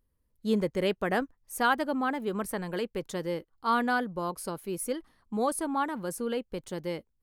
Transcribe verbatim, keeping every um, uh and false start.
இந்த திரைப்படம் சாதகமான விமர்சனங்களைப் பெற்றது, ஆனால் பாக்ஸ் ஆபிஸில் மோசமான வசூலைப் பெற்றது.